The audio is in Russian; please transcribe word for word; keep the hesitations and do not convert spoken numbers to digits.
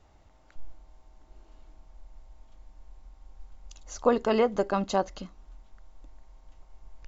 сколько лет до камчатки